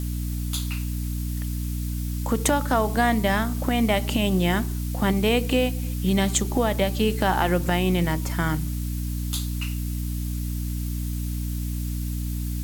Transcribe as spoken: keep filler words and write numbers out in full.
Kutoka Uganda kwenda Kenya kwa ndege inachukua dakika arobaini na tano.